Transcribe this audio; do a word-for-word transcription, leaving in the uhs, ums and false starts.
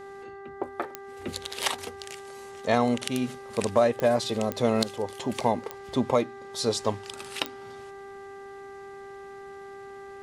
Allen key for the bypass. You're going to turn it into a two pump, two pipe system.